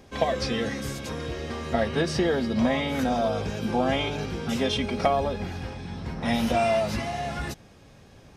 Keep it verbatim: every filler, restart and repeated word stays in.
parts here. All right, this here is the main uh, brain, I guess you could call it. And um,